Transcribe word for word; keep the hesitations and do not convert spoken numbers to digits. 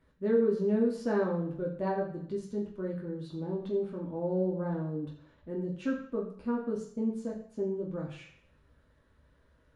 There was no sound but that of the distant breakers mounting from all round, and the chirp of countless insects in the brush.